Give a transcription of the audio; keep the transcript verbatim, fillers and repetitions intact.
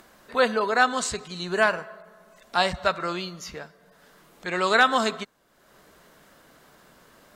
Pues logramos equilibrar a esta provincia, pero logramos equilibrar